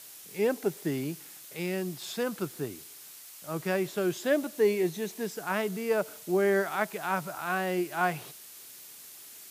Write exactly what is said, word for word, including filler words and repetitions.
empathy and sympathy. Okay, so sympathy is just this idea where I, I, I, I